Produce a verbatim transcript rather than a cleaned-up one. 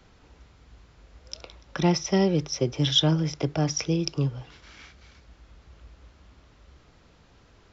красавица держалась до последнего